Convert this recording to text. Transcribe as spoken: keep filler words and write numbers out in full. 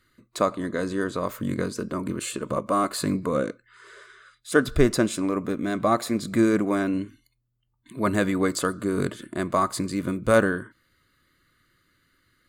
talking your guys' ears off for you guys that don't give a shit about boxing, but start to pay attention a little bit, man. Boxing's good when when heavyweights are good, and boxing's even better